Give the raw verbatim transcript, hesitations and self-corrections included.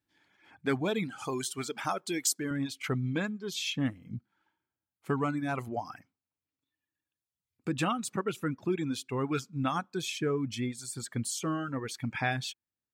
The wedding host was about to experience tremendous shame for running out of wine. But John's purpose for including the story was not to show Jesus' concern or his compassion.